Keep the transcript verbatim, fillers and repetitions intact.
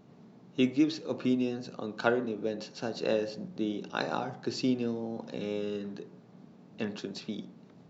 he gives opinions on current events such as the I R casino and entrance fee